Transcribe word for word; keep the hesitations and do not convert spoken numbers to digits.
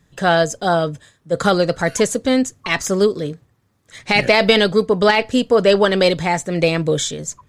because of the color of the participants? Absolutely. Had yeah. that been a group of black people, they wouldn't have made it past them damn bushes.